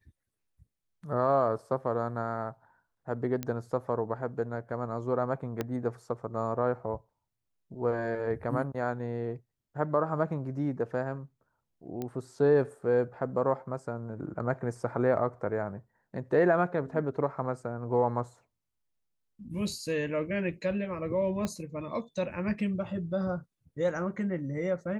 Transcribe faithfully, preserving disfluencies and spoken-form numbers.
اه السفر انا بحب جدا السفر، وبحب ان أنا كمان ازور اماكن جديدة في السفر اللي انا رايحه. وكمان يعني بحب اروح اماكن جديدة، فاهم. وفي الصيف بحب اروح مثلا الاماكن الساحلية اكتر يعني. انت ايه الاماكن اللي بتحب تروحها مثلا جوه مصر؟ بص، لو جينا نتكلم على جوه مصر فانا اكتر اماكن بحبها هي الاماكن اللي هي فاهم